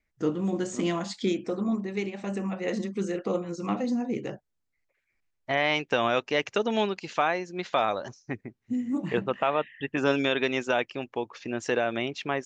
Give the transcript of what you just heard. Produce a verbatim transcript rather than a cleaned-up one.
Todo mundo, assim, eu acho que todo mundo deveria fazer uma viagem de cruzeiro pelo menos uma vez na vida. É, então, é o que é que todo mundo que faz me fala. Eu só tava precisando me organizar aqui um pouco financeiramente, mas